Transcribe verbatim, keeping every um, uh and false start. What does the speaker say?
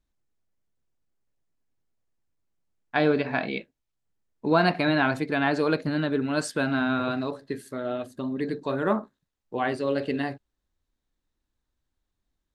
ايوه دي حقيقة. وانا كمان على فكره، انا عايز اقول لك ان انا بالمناسبه، انا انا اختي في في تمريض القاهره، وعايز اقول لك انها